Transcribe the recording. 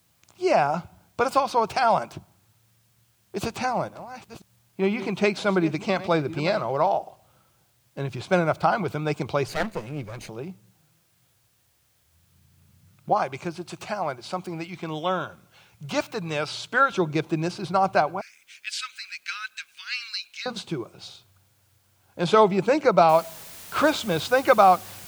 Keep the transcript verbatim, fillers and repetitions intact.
Yeah, but it's also a talent. It's a talent. You know, you can take somebody that can't play the piano at all, and if you spend enough time with them, they can play something eventually. Why? Because it's a talent. It's something that you can learn. Giftedness, spiritual giftedness, is not that way. It's something that God divinely gives to us. And so if you think about Christmas, think about